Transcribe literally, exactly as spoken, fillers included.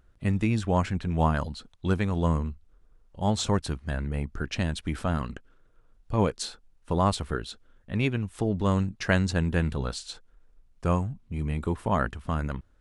In these Washington wilds, living alone, all sorts of men may perchance be found, poets, philosophers, and even full-blown transcendentalists, though you may go far to find them.